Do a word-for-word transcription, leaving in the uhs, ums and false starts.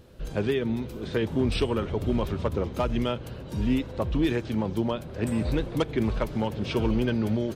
هذا سيكون شغل الحكومة في الفترة القادمة لتطوير هذه المنظومة اللي تمكن من خلق مواطن شغل من النمو